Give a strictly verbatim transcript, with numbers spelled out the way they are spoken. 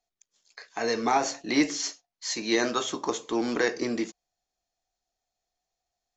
Además, Liszt, siguiendo su costumbre indiferente,